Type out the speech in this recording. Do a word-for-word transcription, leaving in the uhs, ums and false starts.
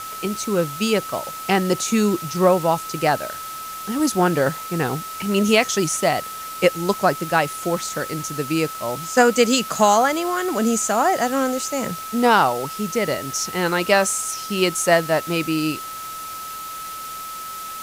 into a vehicle and the two drove off together. I always wonder, you know, I mean, he actually said it looked like the guy forced her into the vehicle. So did he call anyone when he saw it? I don't understand. No, he didn't. And I guess he had said that maybe